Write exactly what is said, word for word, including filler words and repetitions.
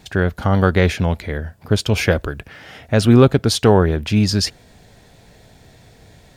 Pastor of Congregational Care, Crystal Shepherd, as we look at the story of Jesus